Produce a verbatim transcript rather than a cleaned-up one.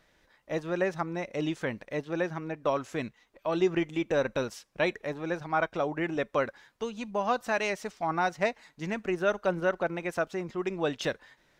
As well as हमने elephant, as well as हमने dolphin, olive Ridley turtles, right, as well as हमारा clouded leopard. तो ये बहुत सारे ऐसे फौनाज है जिन्हें प्रिजर्व कंजर्व करने के हिसाब से, इंक्लूडिंग वल्चर,